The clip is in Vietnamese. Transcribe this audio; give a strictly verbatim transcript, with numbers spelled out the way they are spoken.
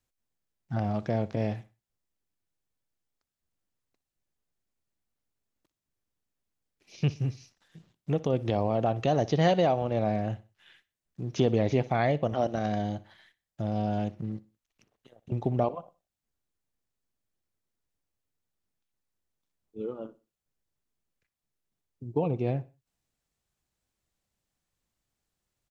À, ok ok. Nước tôi kiểu đoàn kết là chết hết đấy ông, nên là chia bè chia phái còn hơn là uh, team cung đấu á. Ừ, đúng rồi. Trung Quốc này kia.